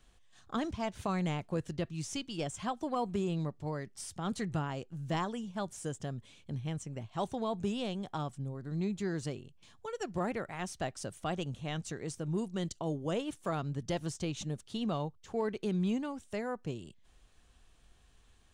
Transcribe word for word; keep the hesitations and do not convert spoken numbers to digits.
I'm Pat Farnack with the W C B S Health and Wellbeing Report, sponsored by Valley Health System, enhancing the health and well-being of northern New Jersey. One of the brighter aspects of fighting cancer is the movement away from the devastation of chemo toward immunotherapy.